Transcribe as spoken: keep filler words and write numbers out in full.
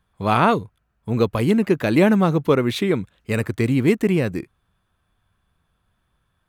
Wow! உங்க பையனுக்கு கல்யாணம் ஆகப்போற விஷயம் எனக்கு தெரியவே தெரியாது.